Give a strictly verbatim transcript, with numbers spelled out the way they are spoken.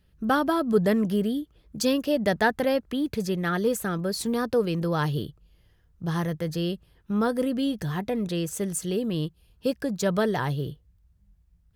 बाबा बुदन गिरि, जंहिं खे दत्तात्रेय पीठ जे नाले सां बि सुञातो वेंदो आहे, भारत जे मग़रिबी घाटनि जे सिलसिले में हिकु जबलु आहे।